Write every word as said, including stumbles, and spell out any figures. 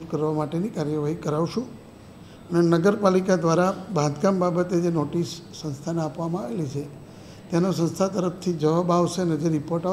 કરવા માટેની કાર્યવાહી કરાવશું અને નગરપાલિકા દ્વારા બાંધકામ બાબતે જે નોટિસ સંસ્થાને આપવામાં આવેલી છે તેનો સંસ્થા તરફથી જવાબ આવશે અને જે રિપોર્ટ